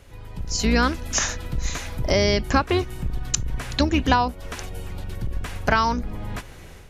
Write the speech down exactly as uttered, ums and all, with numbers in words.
Cyan. Äh, Purple. Dunkelblau. Braun.